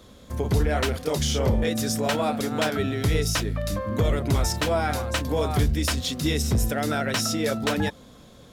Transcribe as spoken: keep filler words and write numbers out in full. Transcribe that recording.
популярных ток-шоу. Эти слова прибавили весе. Город Москва, год две тысячи десятый, страна Россия, планета.